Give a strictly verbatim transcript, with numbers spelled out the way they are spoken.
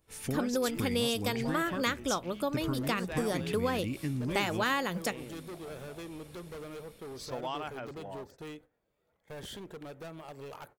คำนวณคะเนกันมากนักหรอกแล้วก็ไม่มีการเตือนด้วยแต่ว่าหลังจาก